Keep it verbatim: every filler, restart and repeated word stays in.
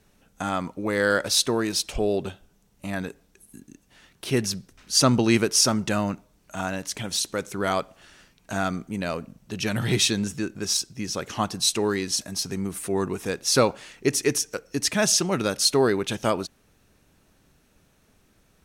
um, where a story is told and kids, some believe it, some don't, uh, and it's kind of spread throughout, um, you know, the generations, the, this, these like haunted stories. And so they move forward with it. So it's, it's, it's kind of similar to that story, which I thought was